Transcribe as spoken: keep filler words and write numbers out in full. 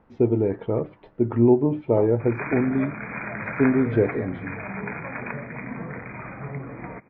civil aircraft, the Global Flyer has only single jet engine.